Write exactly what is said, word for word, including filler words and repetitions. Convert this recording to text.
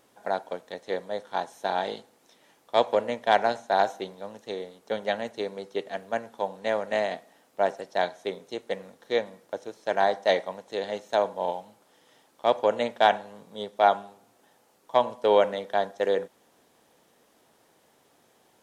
ปรากฏแก่เธอไม่ขาดสายขอผลในการรักษาสิ่งของเธอจงยังให้เธอมีจิตอันมั่นคงแน่วแน่ปราศจากสิ่งที่เป็นเครื่องประทุษร้ายใจของเธอให้เศร้าหมองขอผลในการมีความคล่องตัวในการเจริญ